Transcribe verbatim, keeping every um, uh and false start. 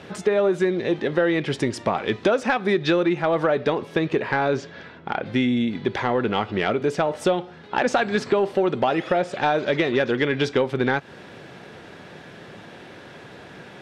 Clydesdale is in a, a very interesting spot. It does have the agility, however, I don't think it has uh, the, the power to knock me out at this health, so I decided to just go for the body press as, again, yeah, they're going to just go for the nat.